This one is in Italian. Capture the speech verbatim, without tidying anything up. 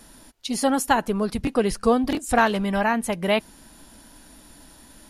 Ci sono stati molti piccoli scontri fra le minoranze greche